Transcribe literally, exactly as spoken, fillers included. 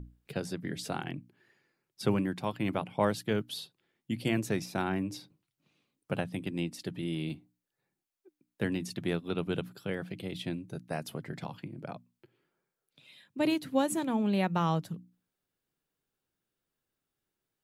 because of your sign. So when you're talking about horoscopes, you can say signs, but I think it needs to be, there needs to be a little bit of clarification that that's what you're talking about. But it wasn't only about